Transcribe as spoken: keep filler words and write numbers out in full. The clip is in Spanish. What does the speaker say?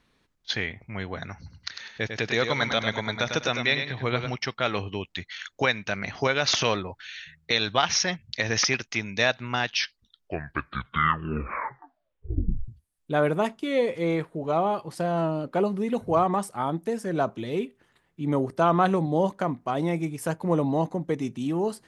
Sí, muy bueno. Este, te Este, iba a te iba a comentar, me comentar, me comentaste comentaste también también que que juegas juegas. mucho Call of Duty. Cuéntame, ¿juegas solo el base, es decir, Team Deathmatch competitivo? La verdad es que eh, jugaba, o sea, Call of Duty lo jugaba más antes en la Play y me gustaba más los modos campaña que quizás como los modos competitivos.